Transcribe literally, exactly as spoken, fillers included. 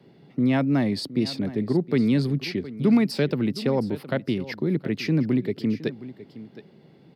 Ни одна из песен этой группы не звучит. Думается, это влетело бы в копеечку, или причины были какими-то